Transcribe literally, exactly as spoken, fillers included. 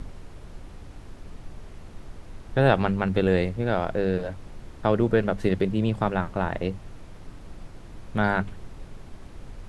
ก็แบบมันมันไปเลยพี่ก็เออเขาดูเป็นแบบศิลปินที่มีความหลากหลายมาก